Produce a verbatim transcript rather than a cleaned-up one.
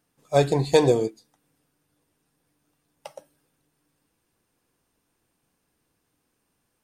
I can handle it.